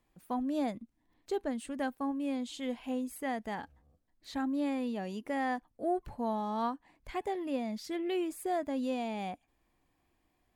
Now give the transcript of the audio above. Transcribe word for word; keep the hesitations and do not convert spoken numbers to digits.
封面，这本书的封面是黑色的，上面有一个巫婆，她的脸是绿色的耶。